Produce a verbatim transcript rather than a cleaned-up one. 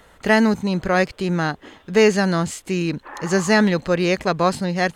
trenutnim projektima vezanosti za zemlju porijekla Bosnu i Hercegovinu